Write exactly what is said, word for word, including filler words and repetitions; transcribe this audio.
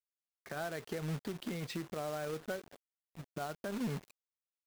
Cara, aqui é muito quente, ir pra lá é outra... Exatamente.